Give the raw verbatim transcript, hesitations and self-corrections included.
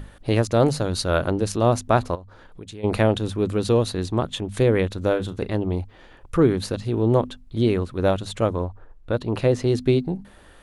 He has done so, sir, and this last battle, which he encounters with resources much inferior to those of the enemy, proves that he will not yield without a struggle. But in case he is beaten,